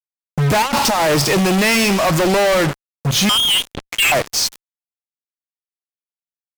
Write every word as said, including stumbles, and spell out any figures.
baptized in the name of the Lord Jesus Christ.